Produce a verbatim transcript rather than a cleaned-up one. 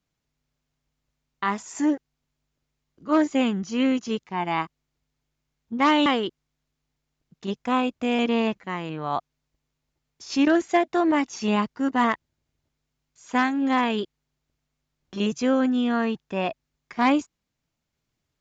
明日午前じゅうじから第議会定例会を城里町役場さんがい議場において開催